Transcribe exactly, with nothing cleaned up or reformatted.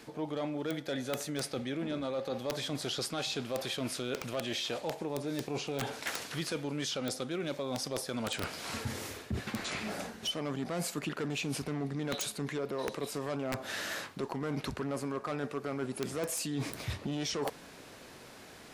Programu rewitalizacji miasta Bierunia na lata dwa tysiące szesnaście do dwa tysiące dwudziestego. O wprowadzenie proszę wiceburmistrza miasta Bierunia, pana Sebastiana Maciucha. Szanowni Państwo, kilka miesięcy temu gmina przystąpiła do opracowania dokumentu pod nazwą Lokalny Program Rewitalizacji. Niniejszą